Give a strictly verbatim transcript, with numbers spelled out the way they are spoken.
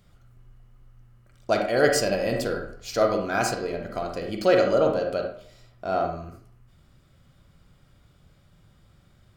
like Eriksen at Inter struggled massively under Conte. He played a little bit, but um,